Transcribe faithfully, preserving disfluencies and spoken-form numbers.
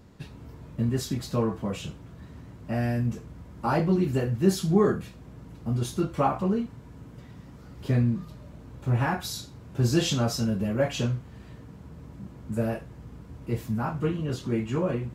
in this week's Torah portion. And I believe that this word, understood properly, can perhaps position us in a direction that, if not bringing us great joy,